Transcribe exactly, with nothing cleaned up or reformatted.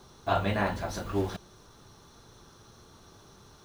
ไม่นานครับสักครู่ครับ